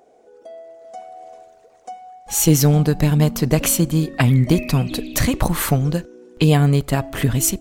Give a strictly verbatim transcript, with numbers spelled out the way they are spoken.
Ces ondes permettent d'accéder à une détente très profonde et à un état plus réceptif.